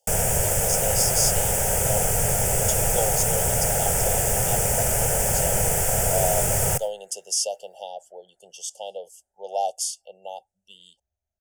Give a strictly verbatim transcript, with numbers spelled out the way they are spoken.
it's nice to see, you know, two goals going into halftime and having that momentum uh, going into the second half where you can just kind of relax and not be